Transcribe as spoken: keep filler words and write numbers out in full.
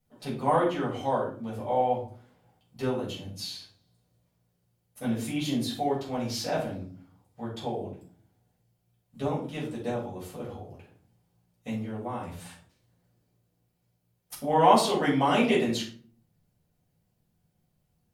to guard your heart with all diligence. In Ephesians four twenty-seven, we're told, don't give the devil a foothold in your life. We're also reminded in